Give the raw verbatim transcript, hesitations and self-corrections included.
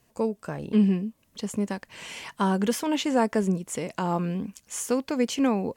koukají. Mm-hmm. Přesně tak. A kdo jsou naši zákazníci? Um, jsou to většinou